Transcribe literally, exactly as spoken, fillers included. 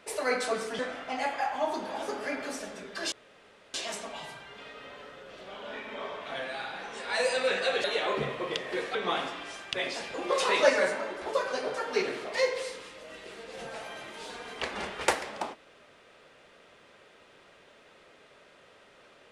It's the right choice for sure. And all the, all the great gifts that the Gush has to offer. Alright, uh, I, I, I, I, yeah, okay, okay, good. Good mind. Thanks. We'll talk Thanks. later. We'll talk later. We'll talk later. Okay?